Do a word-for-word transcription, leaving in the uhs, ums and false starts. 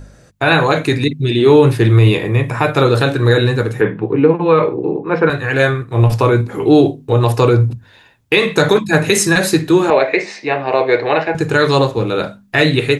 انا مؤكد ليك مليون في المية ان انت حتى لو دخلت المجال اللي انت بتحبه، اللي هو مثلا اعلام، ولنفترض حقوق، ولنفترض، انت كنت هتحس نفس التوهه، وهتحس يا نهار ابيض، هو انا خدت تراك غلط ولا لا؟ اي حته